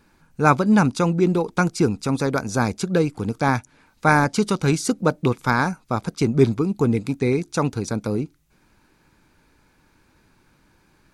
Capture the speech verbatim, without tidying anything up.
là vẫn nằm trong biên độ tăng trưởng trong giai đoạn dài trước đây của nước ta và chưa cho thấy sức bật đột phá và phát triển bền vững của nền kinh tế trong thời gian tới.